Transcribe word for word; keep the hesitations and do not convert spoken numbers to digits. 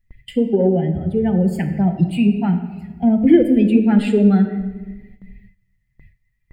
出国玩哦，就让我想到一句话，呃，不是有这么一句话说吗？